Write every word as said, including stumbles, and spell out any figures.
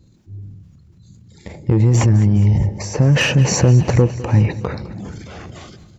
Вязание. Саша Сантропайк.